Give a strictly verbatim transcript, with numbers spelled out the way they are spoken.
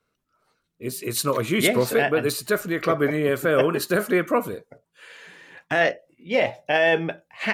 It's it's not a huge yes, profit, uh, but it's definitely a club in the E F L, and it's definitely a profit. Uh, yeah. Um, how,